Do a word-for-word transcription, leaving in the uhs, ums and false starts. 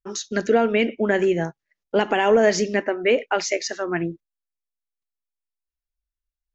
Doncs, naturalment, una dida. La paraula designa també el sexe femení.